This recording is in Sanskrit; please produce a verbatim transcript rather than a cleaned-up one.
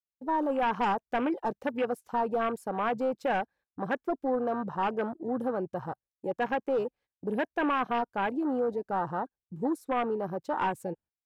देवालयाः तमिळ् अर्थव्यवस्थायां समाजे च महत्त्वपूर्णं भागम् ऊढवन्तः, यतः ते बृहत्तमाः कार्यनियोजकाः, भूस्वामिनः च आसन्।